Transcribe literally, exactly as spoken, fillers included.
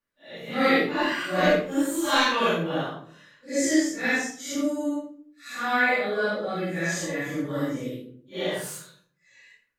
Right, right. This is not going well. This is that's too high a level of investment after one date. Yes.